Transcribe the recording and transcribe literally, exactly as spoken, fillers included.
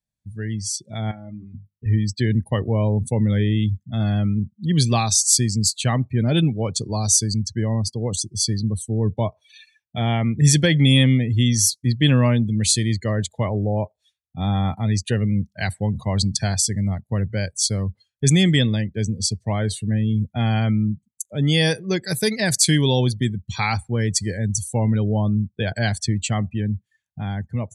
Vries, um, who's doing quite well in Formula E. Um, he was last season's champion. I didn't watch it last season, to be honest. I watched it the season before, but um, he's a big name. He's he's been around the Mercedes garage quite a lot, uh, and he's driven F one cars and testing and that quite a bit. So his name being linked isn't a surprise for me. Um, and yeah, look, I think F two will always be the pathway to get into Formula One, the F two champion. Uh, coming up